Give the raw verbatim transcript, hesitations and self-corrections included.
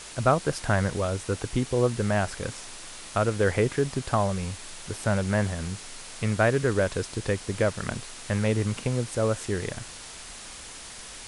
About this time it was that the people of Damascus, out of their hatred to Ptolemy, the son of Menhem, invited Aretas to take the government, and made him king of Celesyria.